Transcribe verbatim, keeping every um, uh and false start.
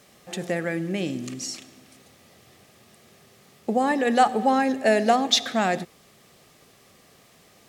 of their own means. While a, la- while a large crowd